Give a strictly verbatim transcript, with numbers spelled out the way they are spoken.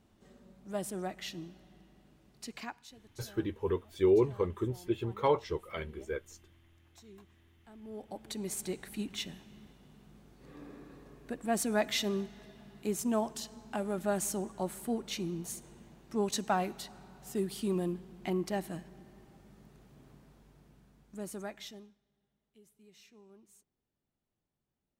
ist für die Produktion von künstlichem Kautschuk eingesetzt. But resurrection is not a reversal of fortunes brought about through human endeavor. Resurrection is the assurance